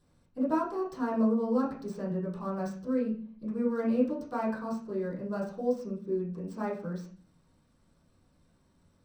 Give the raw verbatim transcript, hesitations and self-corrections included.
And about that time a little luck descended upon us three, and we were enabled to buy costlier and less wholesome food than Cypher's.